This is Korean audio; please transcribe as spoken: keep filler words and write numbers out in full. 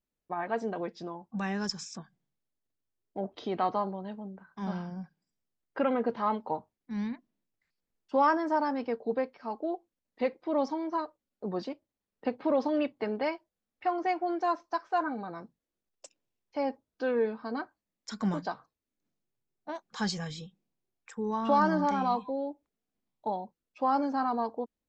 맑아진다고 했지, 너. 맑아졌어. 오케이, 나도 한번 해본다. 아, 어, 그러면 그 다음 거. 응? 좋아하는 사람에게 고백하고 백 퍼센트 성사, 뭐지? 백 퍼센트 성립된데 평생 혼자 짝사랑만 함. 셋, 둘, 하나? 잠깐만. 보자. 어? 다시, 다시. 좋아하는 좋아하는데, 사람하고, 어, 좋아하는 사람하고